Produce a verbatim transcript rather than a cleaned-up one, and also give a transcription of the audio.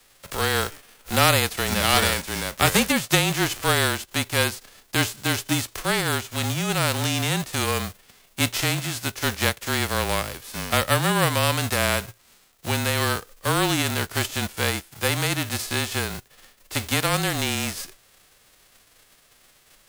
prayer, not answering that not prayer. Answering that prayer. I think there's dangerous prayers because there's there's these prayers, when you and I lean into them, it changes the trajectory of our lives. Mm. I, I remember my mom and dad, when they were early in their Christian faith, they made a decision to get on their knees